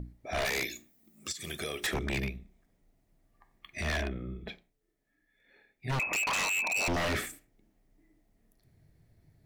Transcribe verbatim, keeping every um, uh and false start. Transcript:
I was going to go to a meeting, and, you know, life